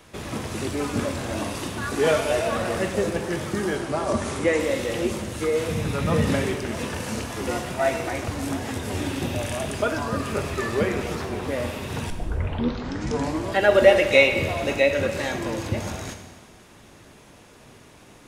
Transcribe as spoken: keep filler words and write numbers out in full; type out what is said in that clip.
Yeah, I can do it now. Yeah, yeah, yeah. They're not many people. But it's interesting, very interesting. Yeah. And over there, the gate, the gate of the temple. Yeah.